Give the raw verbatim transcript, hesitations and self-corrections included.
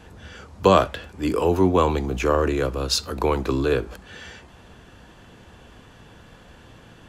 But the overwhelming majority of us are going to live.